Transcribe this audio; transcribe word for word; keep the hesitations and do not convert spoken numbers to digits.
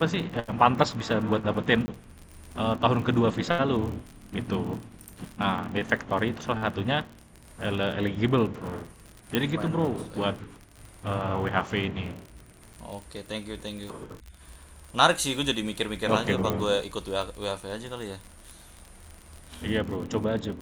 apa sih yang pantas bisa buat dapetin uh, tahun kedua visa lu gitu. Nah, B Factory itu salah satunya el- eligible bro. Jadi gitu bro buat uh, W H V ini. Oke, okay, thank you, thank you. Menarik sih, gue jadi mikir-mikir okay, lagi apa gue ikut W H V aja kali ya. Iya bro, coba aja bro.